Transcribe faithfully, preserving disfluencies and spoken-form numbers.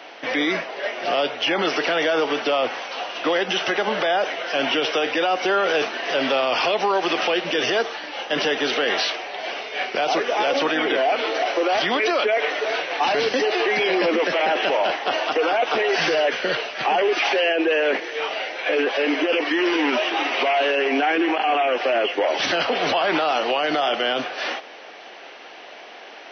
B. Uh, Jim is the kind of guy that would uh, go ahead and just pick up a bat and just uh, get out there and, and uh, hover over the plate and get hit and take his base. That's what I, that's I what he would do. That. For that you would do it. Check, I would get green with a fastball. For that paycheck, I would stand there and, and get abused by a ninety mile an hour fastball. Why not? Why not, man?